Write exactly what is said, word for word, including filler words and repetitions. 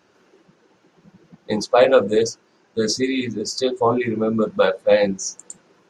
In spite of this, the series is still fondly remembered by fans.